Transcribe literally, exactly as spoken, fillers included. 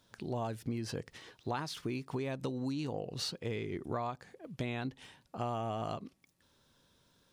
live music. Last week, we had the Wheels, a rock band. Uh,